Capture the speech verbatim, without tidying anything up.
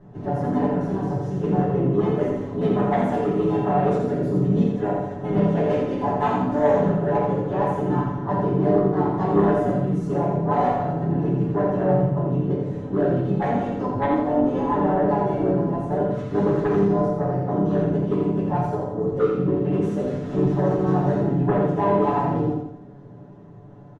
Situación de la persona sigue mal pendiente y la importancia que tiene para ellos el suministro de energía eléctrica, tanto en los proyectos que hacen a, a tener una tarifa de servicio adecuada para tener veinticuatro horas disponibles los equipamientos, como también a la hora de hacer los estudios correspondientes que en este caso usted ingrese en forma igualitaria a él.